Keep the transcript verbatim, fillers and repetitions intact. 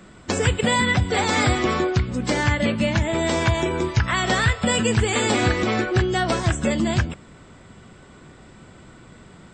سجدت